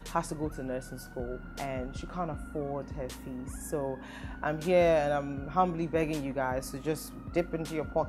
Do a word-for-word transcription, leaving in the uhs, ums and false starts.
has to go to nursing school and she can't afford her fees. So I'm here and I'm humbly begging you guys to just dip into your pocket